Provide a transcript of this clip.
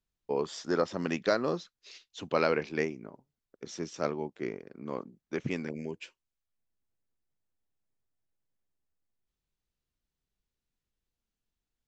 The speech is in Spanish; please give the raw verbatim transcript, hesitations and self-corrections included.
los, de los americanos, su palabra es ley, ¿no? Ese es algo que no defienden mucho.